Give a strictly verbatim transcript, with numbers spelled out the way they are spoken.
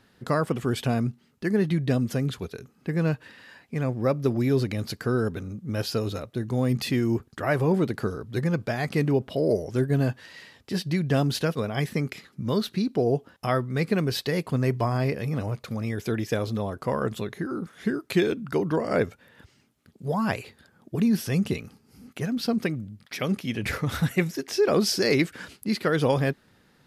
the car for the first time, they're going to do dumb things with it. They're going to, you know, rub the wheels against the curb and mess those up. They're going to drive over the curb. They're going to back into a pole. They're going to just do dumb stuff. And I think most people are making a mistake when they buy, you know, a twenty thousand dollars or thirty thousand dollars car. It's like, here, here, kid, go drive. Why? What are you thinking? Get them something junky to drive that's, you know, safe. These cars all had